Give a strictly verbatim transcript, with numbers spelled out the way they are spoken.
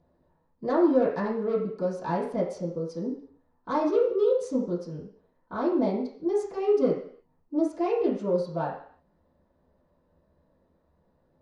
Now you're angry because I said simpleton. I didn't mean simpleton. I meant misguided. Misguided, Rosebud.